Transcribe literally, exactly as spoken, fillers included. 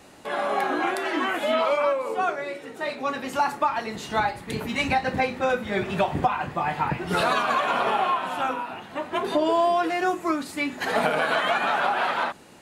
I'm sorry to take one of his last battling strikes, but if he didn't get the pay-per-view, he got battered by Hyde. So, poor little Brucey.